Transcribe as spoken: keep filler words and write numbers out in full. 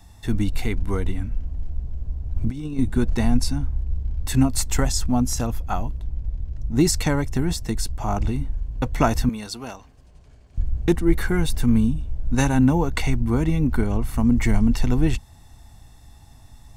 to be Cape Verdean. Being a good dancer, to not stress oneself out. These characteristics partly apply to me as well. It recurs to me that I know a Cape Verdean girl from a German television.